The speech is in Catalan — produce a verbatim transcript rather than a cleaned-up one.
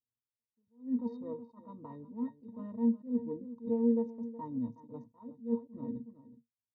Poseu un cassó al foc amb aigua i quan arrenqui el bull, poseu-hi les castanyes, la sal i el fonoll.